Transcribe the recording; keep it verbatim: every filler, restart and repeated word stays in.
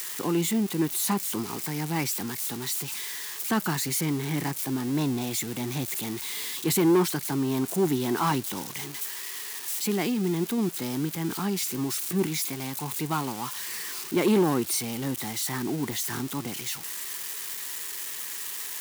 oli syntynyt sattumalta ja väistämättömästi, takasi sen herättämän menneisyyden hetken ja sen nostattamien kuvien aitouden. Sillä ihminen tuntee, miten aistimus pyristelee kohti valoa ja iloitsee löytäessään uudestaan todellisuutta.